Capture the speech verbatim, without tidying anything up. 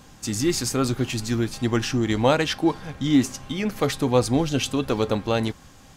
Здесь я сразу хочу сделать небольшую ремарочку. Есть инфа, что возможно что-то в этом плане